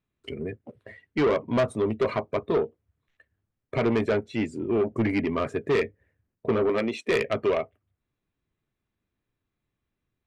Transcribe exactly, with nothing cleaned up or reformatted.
ね。要は、松の実と葉っぱと、パルメジャンチーズをぐりぐり回せて、粉々にして、あとは、